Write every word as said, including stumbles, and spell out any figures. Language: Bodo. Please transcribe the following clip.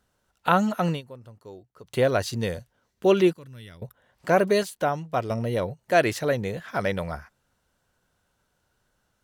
आं आंनि गन्थंखौ खोबथेयालासिनो पल्लीकर्नईआव गार्बेज डाम्प बारलांनायाव गारि सालायनो हानाय नङा।